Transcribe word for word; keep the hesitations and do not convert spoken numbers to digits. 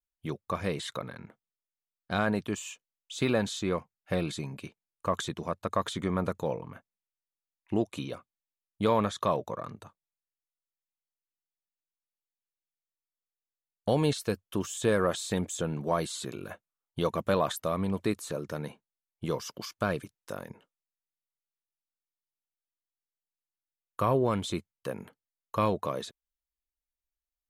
Jukka Heiskanen. Äänitys Silensio, Helsinki, kaksituhattakaksikymmentäkolme. Lukija Joonas Kaukoranta. Omistettu Sarah Simpson Weissille, joka pelastaa minut itseltäni, joskus päivittäin. Kauan sitten, kaukais.